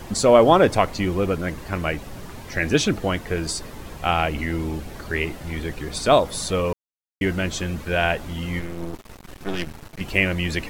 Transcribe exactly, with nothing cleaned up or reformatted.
And so I want to talk to you a little bit, like kind of my transition point, because uh, you create music yourself. So you had mentioned that you really became a music